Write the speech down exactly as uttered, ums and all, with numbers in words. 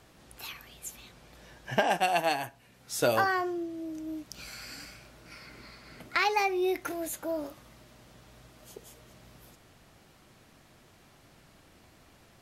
There is family. So. Um, I love you, Cool School.